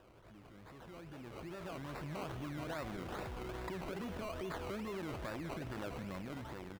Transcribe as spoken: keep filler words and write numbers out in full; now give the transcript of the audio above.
Sexual de los ciudadanos más vulnerables. Costa Rica es uno de los países de Latinoamérica